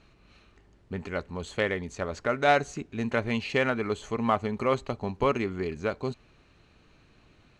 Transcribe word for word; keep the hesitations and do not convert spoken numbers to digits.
Mentre l'atmosfera iniziava a scaldarsi, l'entrata in scena dello sformato in crosta con Porri e Verza